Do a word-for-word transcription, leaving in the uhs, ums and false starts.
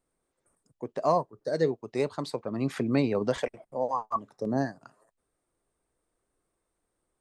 كنت اه كنت ادبي وكنت جايب خمسة وثمانين في المية وداخل حوار عن اقتناع.